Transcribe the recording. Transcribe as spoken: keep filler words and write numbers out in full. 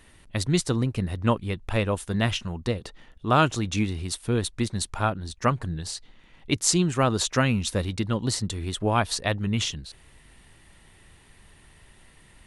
as Mister Lincoln had not yet paid off the national debt, largely due to his first business partner's drunkenness, it seems rather strange that he did not listen to his wife's admonitions.